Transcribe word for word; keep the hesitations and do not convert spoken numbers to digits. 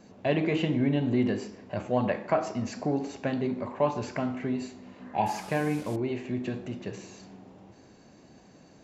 Education union leaders have warned that cuts in school spending across the country are scaring away future teachers.